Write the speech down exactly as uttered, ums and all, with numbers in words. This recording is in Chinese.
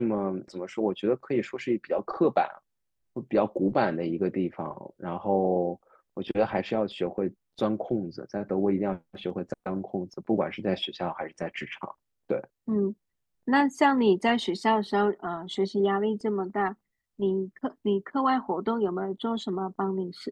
那么怎么说？我觉得可以说是比较刻板、比较古板的一个地方。然后我觉得还是要学会钻空子，在德国一定要学会钻空子，不管是在学校还是在职场。对，嗯，那像你在学校的时候，呃，学习压力这么大，你课你课外活动有没有做什么帮你